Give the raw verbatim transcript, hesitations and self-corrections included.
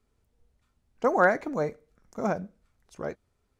Don't worry, I can wait. Go ahead. It's right.